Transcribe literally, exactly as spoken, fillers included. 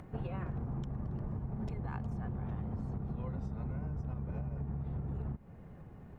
Yeah. Look at that sunrise. Florida sunrise, not bad.